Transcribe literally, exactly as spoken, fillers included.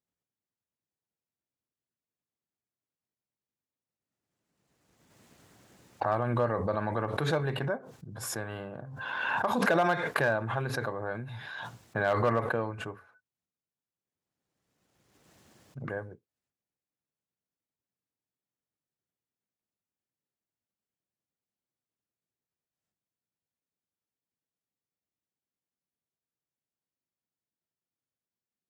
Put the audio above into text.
تعال نجرب، انا ما جربتوش قبل كده بس يعني اخد كلامك محل ثقة بقى، فاهمني؟ يعني اجرب كده ونشوف. جامد.